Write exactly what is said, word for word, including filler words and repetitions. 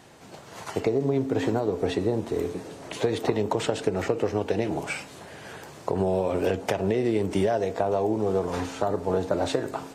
Me quedé muy impresionado, presidente. Ustedes tienen cosas que nosotros no tenemos, como el carnet de identidad de cada uno de los árboles de la selva.